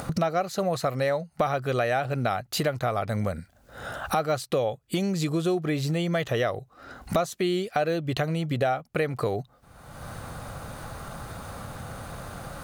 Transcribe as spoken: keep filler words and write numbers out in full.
नागार सोमावसारनायाव बाहागो लाया होनना थिरांथा लादोंमोन। आगस्ट इं जिगुजौ ब्रैजिनै मायथाइयाव वाजपेयी आरो बिथांनि बिदा प्रेमखौ